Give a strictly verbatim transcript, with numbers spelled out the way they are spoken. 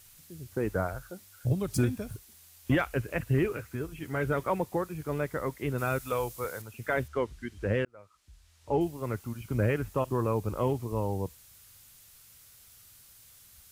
Het is in twee dagen. honderdtwintig? Dus, ja, het is echt heel erg veel. Dus je, maar ze zijn ook allemaal kort, dus je kan lekker ook in en uitlopen. En als je een kaartje koopt, kun je dus de hele dag overal naartoe. Dus je kunt de hele stad doorlopen en overal wat